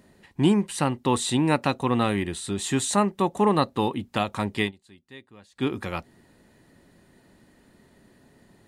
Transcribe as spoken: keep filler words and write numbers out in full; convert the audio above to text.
妊婦さんと新型コロナウイルス、出産とコロナといった関係について詳しく伺って